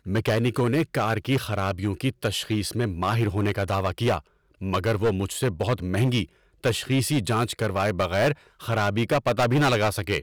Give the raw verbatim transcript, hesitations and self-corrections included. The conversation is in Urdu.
میکینکوں نے کار کی خرابیوں کی تشخیص میں ماہر ہونے کا دعویٰ کیا مگر وہ مجھ سے بہت مہنگی تشخیصی جانچ کروائے بغیر خرابی کا پتہ بھی نہ لگا سکے۔